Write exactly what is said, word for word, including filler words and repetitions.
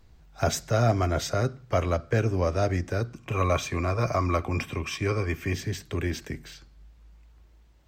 Està amenaçat per la pèrdua d'hàbitat relacionada amb la construcció d'edificis turístics.